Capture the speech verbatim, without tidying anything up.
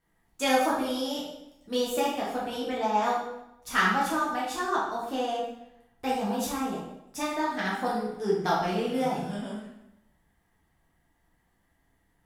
เจอคนนี้มีเซ็กกับคนนี้ไปแล้วถามว่าชอบไหมชอบโอเคแต่ยังไม่ใช่ฉันต้องหาคนอื่นต่อไปเรื่อยๆ